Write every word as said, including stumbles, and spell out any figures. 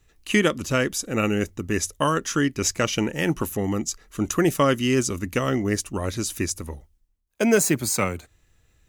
queued up the tapes and unearthed the best oratory, discussion and performance from twenty-five years of the Going West Writers' Festival. In this episode,